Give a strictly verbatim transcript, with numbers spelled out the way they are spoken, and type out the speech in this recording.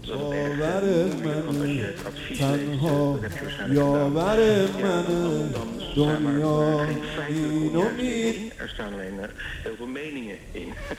یاور من تنها یاور من دنیا این امید. Er staan alleen heel veel meningen in.